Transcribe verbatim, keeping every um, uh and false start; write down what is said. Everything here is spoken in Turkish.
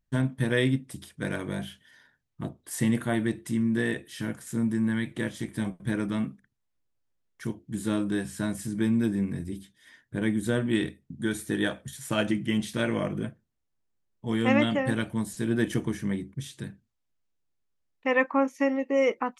Sen Pera'ya gittik beraber. Hat seni kaybettiğimde şarkısını dinlemek gerçekten Pera'dan çok güzeldi. Sensiz Beni de dinledik. Pera güzel bir gösteri yapmıştı. Sadece gençler vardı. O Evet, yönden evet. Pera konseri de çok hoşuma gitmişti. Pera konserini de